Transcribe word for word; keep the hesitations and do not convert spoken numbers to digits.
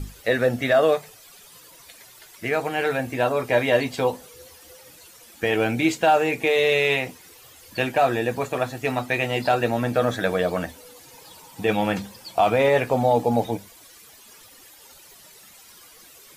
el ventilador. Le iba a poner el ventilador que había dicho, pero en vista de que del cable le he puesto la sección más pequeña y tal, de momento no se le voy a poner. De momento. A ver cómo, cómo funciona.